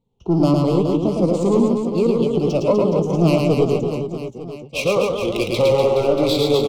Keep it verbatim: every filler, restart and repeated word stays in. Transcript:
Kullanmaya ki tasarısının yer yapılacak olmamasına ait edilir. Çok ilginç olmalarını size